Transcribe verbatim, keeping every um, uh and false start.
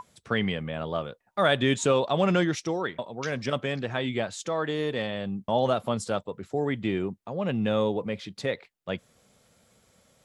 It's premium, man. I love it. All right, dude. So I want to know your story. We're going to jump into how you got started and all that fun stuff. But before we do, I want to know what makes you tick. Like,